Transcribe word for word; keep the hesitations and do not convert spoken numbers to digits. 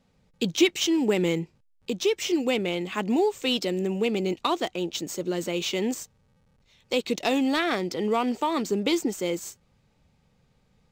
Egyptian women. Egyptian women had more freedom than women in other ancient civilizations. They could own land and run farms and businesses.